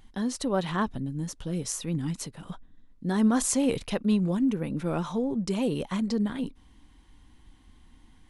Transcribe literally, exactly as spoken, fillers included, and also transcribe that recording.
As to what happened in this place three nights ago, I must say it kept me wondering for a whole day and a night.